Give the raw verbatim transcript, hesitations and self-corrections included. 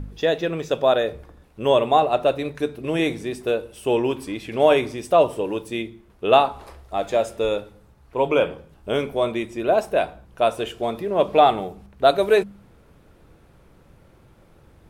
Ceea ce nu mi se pare normal atâta timp cât nu există soluții și nu existau soluții la această problemă. În condițiile astea, ca să-și continuă planul, dacă vreți,